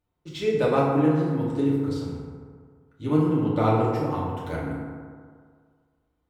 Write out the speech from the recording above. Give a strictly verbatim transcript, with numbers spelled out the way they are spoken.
یہِ چھِ دوا کُلٮ۪ن ہٕنٛدۍ مختلف قٕسم یمن ہُنٛد مطالعہٕ چھُ آمُت کرنہٕ۔